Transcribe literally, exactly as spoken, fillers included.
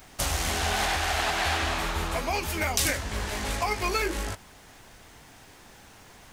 Emotion out there. Unbelievable.